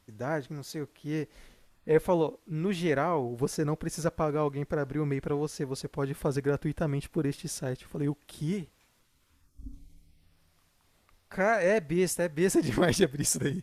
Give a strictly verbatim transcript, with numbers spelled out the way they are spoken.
cidade, que não sei o quê. Ele falou, no geral, você não precisa pagar alguém para abrir o e-mail para você, você pode fazer gratuitamente por este site. Eu falei, o quê? Cara, é besta, é besta demais de abrir isso daí.